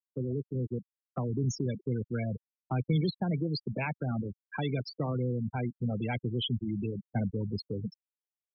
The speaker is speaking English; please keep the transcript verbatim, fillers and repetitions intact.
for the listeners that probably didn't see that Twitter thread. Uh, can you just kind of give us the background of how you got started and how, you know, the acquisitions that you did kind of build this business?